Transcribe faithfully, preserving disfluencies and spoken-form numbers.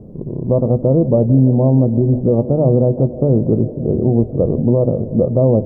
бар катары, дини маалымат берүүчүлөр катары азыр айтып атпайбы, көрүүчүлөр, угуучулар, булар дабы